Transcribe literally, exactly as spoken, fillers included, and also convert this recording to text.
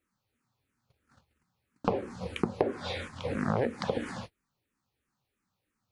All right.